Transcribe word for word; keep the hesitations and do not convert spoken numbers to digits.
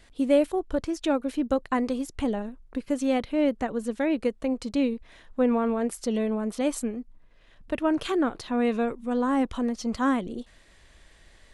He therefore put his geography book under his pillow, because he had heard that was a very good thing to do when one wants to learn one's lesson. But one cannot, however, rely upon it entirely.